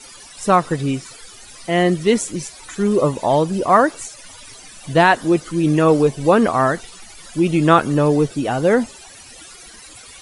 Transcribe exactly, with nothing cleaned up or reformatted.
Socrates: and this is true of all the arts? That which we know with one art, we do not know with the other?